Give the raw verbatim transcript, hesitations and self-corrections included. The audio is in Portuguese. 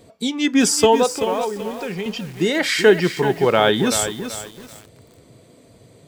inibição, inibição natural, natural e muita gente deixa, deixa de procurar, de procurar isso, isso